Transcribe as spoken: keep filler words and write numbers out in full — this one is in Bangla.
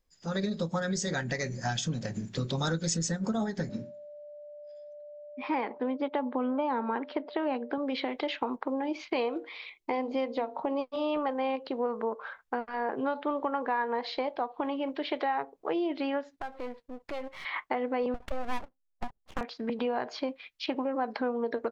তাহলে কিন্তু তখন আমি সেই গানটাকে আহ, শুনে থাকি। তো তোমারও কি সেই সেম করা হয়ে থাকে? হ্যাঁ, তুমি যেটা বললে আমার ক্ষেত্রেও একদম বিষয়টা সম্পূর্ণই সেম। যে যখনই মানে কি বলবো, আহ, নতুন কোনো গান আসে তখনই কিন্তু সেটা ওই রিলস বা ফেসবুকের আর বা ইউটিউব শর্টস ভিডিও আছে, সেগুলোর মাধ্যমে মূলত